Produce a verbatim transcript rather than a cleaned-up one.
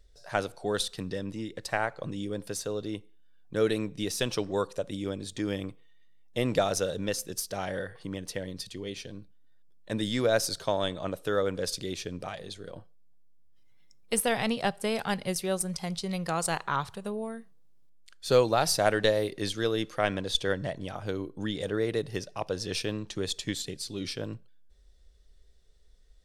has, of course, condemned the attack on the U N facility, noting the essential work that the U N is doing in Gaza amidst its dire humanitarian situation. And the U S is calling on a thorough investigation by Israel. Is there any update on Israel's intention in Gaza after the war? So last Saturday, Israeli Prime Minister Netanyahu reiterated his opposition to his two-state solution.